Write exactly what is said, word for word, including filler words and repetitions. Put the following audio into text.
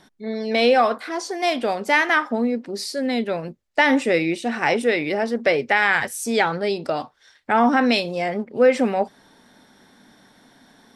嗯，没有，它是那种加拿大红鱼，不是那种淡水鱼，是海水鱼，它是北大西洋的一个。然后它每年为什么